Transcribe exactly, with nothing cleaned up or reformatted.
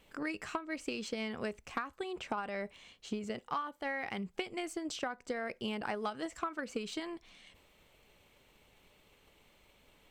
Great conversation with Kathleen Trotter. She's an author and fitness instructor, and I love this conversation